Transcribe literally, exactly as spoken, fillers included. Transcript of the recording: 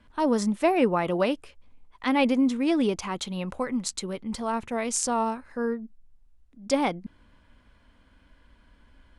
I wasn't very wide awake, and I didn't really attach any importance to it until after I saw her dead.